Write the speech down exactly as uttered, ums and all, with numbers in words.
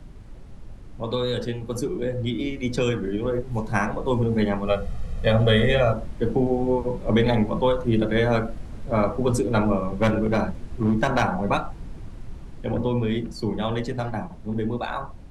Bọn tôi ở trên quân sự ấy, nghĩ đi chơi bởi vì lúc đấy một tháng bọn tôi mới được về nhà một lần. Thì hôm đấy ờ, cái khu ở bên ngành bọn tôi thì là cái ờ, ờ, khu quân sự nằm ở gần với cả núi Tam Đảo ngoài Bắc. Thì bọn tôi mới rủ nhau lên trên Tam Đảo lúc đấy mưa bão.